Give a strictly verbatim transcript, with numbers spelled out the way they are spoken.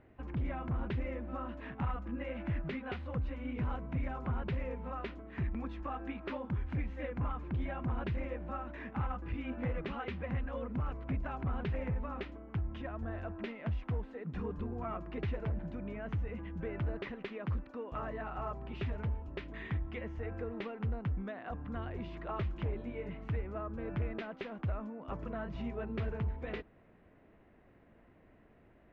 किया महादेव आपने बिना सोचे ही हाथ दिया महादेव, मुझ पापी को फिर से माफ किया महादेव, आप ही मेरे भाई बहन और माता पिता महादेव। क्या मैं अपने अश्कों से धो दूं आपके चरण, दुनिया से बेदखल किया खुद को आया आपकी शरण, कैसे करूं वर्णन मैं अपना इश्क आपके लिए, सेवा में देना चाहता हूं अपना जीवन मरण।